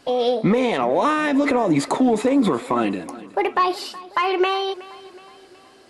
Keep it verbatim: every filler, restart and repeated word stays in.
Man alive, look at all these cool things we're finding. What about Spider-Man?